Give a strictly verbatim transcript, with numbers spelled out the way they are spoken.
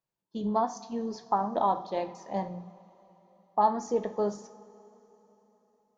He must use found objects in pharmaceuticals